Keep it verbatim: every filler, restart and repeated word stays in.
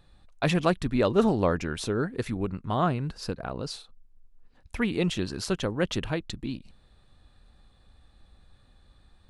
"I should like to be a little larger, sir, if you wouldn't mind," said Alice. "Three inches is such a wretched height to be."